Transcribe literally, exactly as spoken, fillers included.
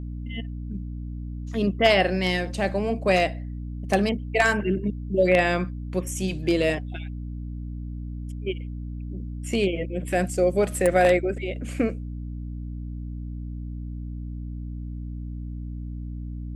interne, cioè comunque è talmente grande il mondo che è impossibile. Cioè, sì, sì, nel senso forse farei così.